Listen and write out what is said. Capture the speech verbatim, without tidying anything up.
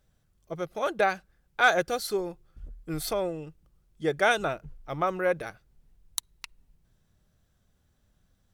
Ɔpɛpɔn da a ɛtɔ so nson yɛ Ghana amammerɛ da.